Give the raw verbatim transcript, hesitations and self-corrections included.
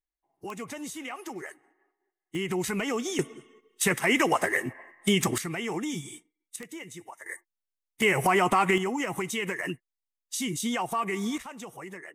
我就珍惜两种人，一种是没有义务却陪着我的人，一种是没有利益却惦记我的人。电话要打给永远会接的人，信息要发给一看就回的人，